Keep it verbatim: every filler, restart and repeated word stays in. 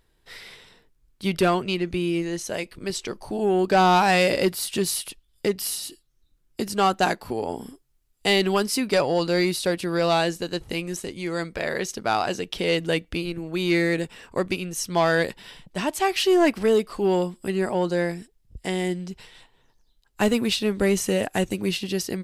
You don't need to be this like Mister Cool guy. It's just, it's, it's not that cool. And once you get older, you start to realize that the things that you were embarrassed about as a kid, like being weird or being smart, that's actually like really cool when you're older. And I think we should embrace it. I think we should just em-